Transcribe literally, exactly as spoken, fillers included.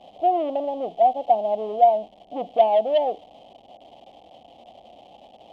พรุ่งนี้มันยังหยุดได้เข้าใจนะรู้ยังหยุดยาวด้วย